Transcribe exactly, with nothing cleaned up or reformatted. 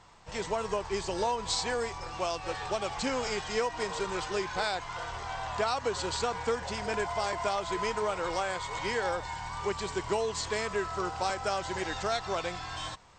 He's one of the, he's the lone series, well, the, one of two Ethiopians in this lead pack. Dab is a sub thirteen minute five thousand meter runner last year, which is the gold standard for five thousand meter track running.